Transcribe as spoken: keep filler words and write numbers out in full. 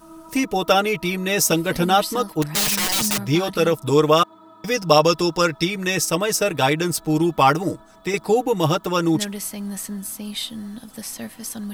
થી પોતાની ટીમને સંગઠનાત્મક ઉદ્દેશોની સિદ્ધિઓ તરફ દોરવા વિવિધ બાબતો પર ટીમને સમયસર ગાઈડન્સ પૂરું પાડવું તે ખૂબ મહત્વનું છે.